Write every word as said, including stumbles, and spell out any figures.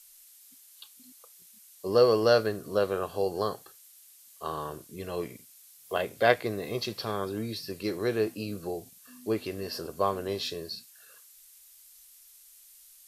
Below eleven, eleven a whole lump. Um, you know, like back in the ancient times, we used to get rid of evil, wickedness, and abominations